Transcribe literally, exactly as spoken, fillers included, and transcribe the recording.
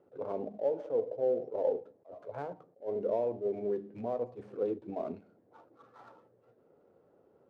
Graham also co-wrote a track on the album with Marty Friedman.